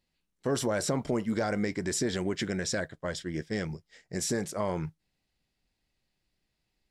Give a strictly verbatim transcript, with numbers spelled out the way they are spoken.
first of all, at some point you got to make a decision what you're going to sacrifice for your family. And since um